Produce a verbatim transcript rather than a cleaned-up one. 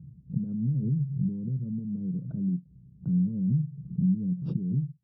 Nam man bore romo mail alip angwen mia acel